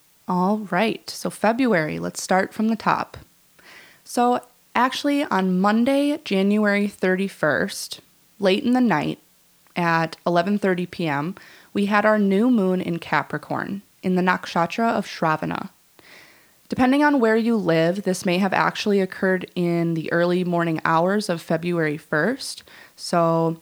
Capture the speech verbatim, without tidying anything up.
All right, so February, let's start from the top. So actually on Monday, January thirty-first, late in the night at eleven thirty p.m., we had our new moon in Capricorn in the nakshatra of Shravana. Depending on where you live, this may have actually occurred in the early morning hours of February first. So